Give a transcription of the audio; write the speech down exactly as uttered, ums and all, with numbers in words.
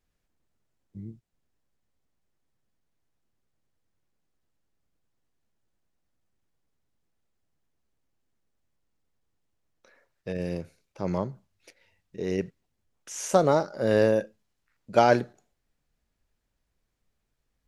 Hı. Ee, tamam. Ee, Sana e, galip